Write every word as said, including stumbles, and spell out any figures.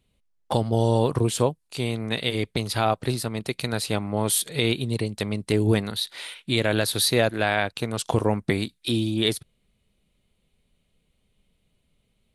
como Rousseau, quien eh, pensaba precisamente que nacíamos eh, inherentemente buenos y era la sociedad la que nos corrompe y es